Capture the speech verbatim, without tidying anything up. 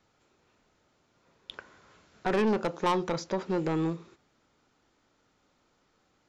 рынок атлант ростов на дону